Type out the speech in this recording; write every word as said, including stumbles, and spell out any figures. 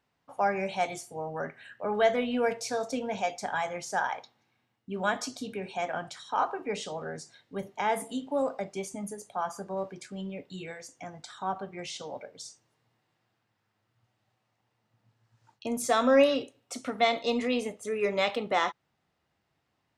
far your head is forward or whether you are tilting the head to either side. You want to keep your head on top of your shoulders with as equal a distance as possible between your ears and the top of your shoulders. In summary, to prevent injuries through your neck and back,